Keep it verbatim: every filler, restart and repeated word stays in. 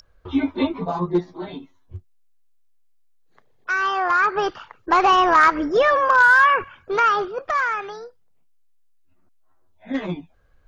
What do you think about this place? I love it, but I love you more. Nice bunny. Hey,